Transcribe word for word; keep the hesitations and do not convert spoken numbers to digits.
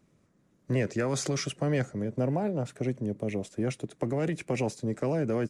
Нет, я вас слышу с помехами. Это нормально? Скажите мне, пожалуйста. Я что-то... Поговорите, пожалуйста, Николай, давайте